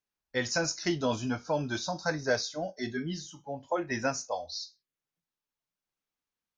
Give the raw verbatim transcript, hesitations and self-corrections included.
Elle s'inscrit dans une forme de centralisation et de mise sous contrôle des instances.